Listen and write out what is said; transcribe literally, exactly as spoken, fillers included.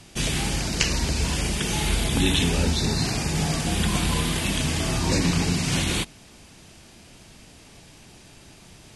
Visualizing.